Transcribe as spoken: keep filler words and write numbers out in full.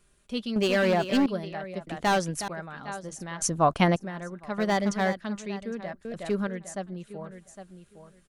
Taking the area of England at fifty thousand square miles, this massive volcanic matter would cover that entire country to a depth of two hundred seventy-four